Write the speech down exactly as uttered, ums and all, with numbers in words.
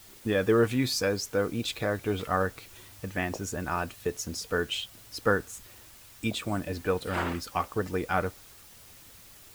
Yeah, the review says, though, each character's arc advances in odd fits and spurts, spurts. Each one is built around these awkwardly out of